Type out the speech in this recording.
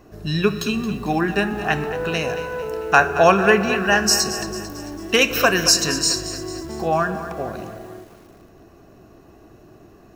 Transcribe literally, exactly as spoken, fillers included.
looking golden and clear, are already rancid. Take for instance corn oil.